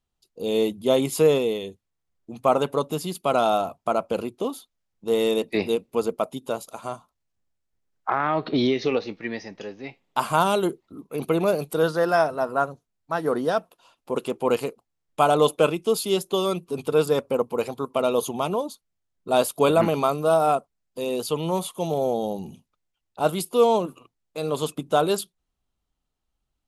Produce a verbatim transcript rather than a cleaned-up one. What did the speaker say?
Eh, ya hice un par de prótesis para, para perritos de, de, Sí. de, pues de patitas, ajá. Ah, ok, y eso los imprimes en tres D. Ajá, lo- lo imprimo en tres D la, la gran mayoría, porque por ejemplo, para los perritos sí es todo en, en tres D, pero por ejemplo, para los humanos, la escuela Ujú. me manda, eh, son unos como, ¿has visto en los hospitales?